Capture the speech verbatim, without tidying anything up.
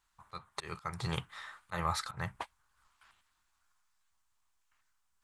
ったっていう感じになりますかね。